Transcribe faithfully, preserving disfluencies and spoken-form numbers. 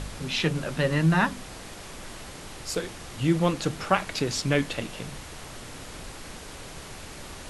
We shouldn't have been in there. So you want to practice note-taking?